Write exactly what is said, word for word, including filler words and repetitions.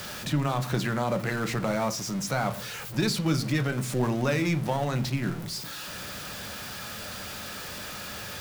Tune off because you're not a parish or diocesan staff. This was given for lay volunteers.